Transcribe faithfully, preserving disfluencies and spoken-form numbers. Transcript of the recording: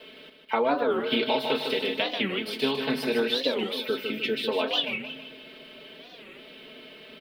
However, he also stated that he would still consider Stokes for future selection.